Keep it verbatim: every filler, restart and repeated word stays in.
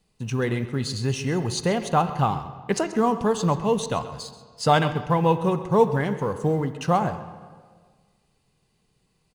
The rate increases this year with Stamps dot com. It's like your own personal post office. Sign up with promo code PROGRAM for a four-week trial.